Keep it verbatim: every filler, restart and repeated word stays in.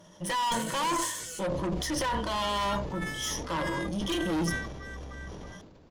간장과 뭐 고추장과 고춧가루 이게 베이스.